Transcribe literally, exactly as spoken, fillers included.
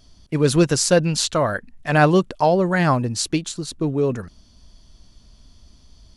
It was with a sudden start, and I looked all around in speechless bewilderment.